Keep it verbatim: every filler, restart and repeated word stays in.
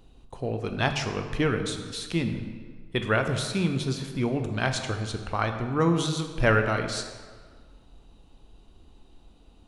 call the natural appearance of the skin, it rather seems as if the old master has applied the roses of paradise.